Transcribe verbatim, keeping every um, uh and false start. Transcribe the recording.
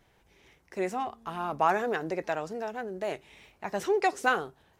그래서 아 말을 하면 안 되겠다라고 생각을 하는데 약간 성격상